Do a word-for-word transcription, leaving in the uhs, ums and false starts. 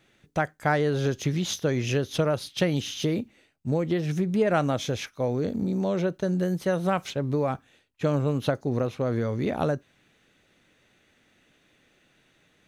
Taka jest rzeczywistość, że coraz częściej młodzież wybiera nasze szkoły, mimo że tendencja zawsze była ciążąca ku Wrocławiowi, ale